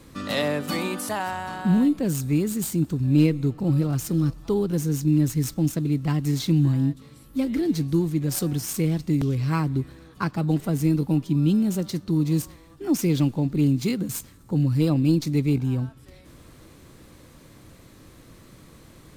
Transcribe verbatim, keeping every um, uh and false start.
Muitas vezes sinto medo com relação a todas as minhas responsabilidades de mãe, e a grande dúvida sobre o certo e o errado acabam fazendo com que minhas atitudes não sejam compreendidas como realmente deveriam.